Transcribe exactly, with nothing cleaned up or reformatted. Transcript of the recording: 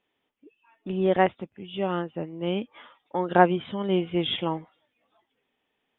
Il y reste plusieurs années en gravissant les échelons.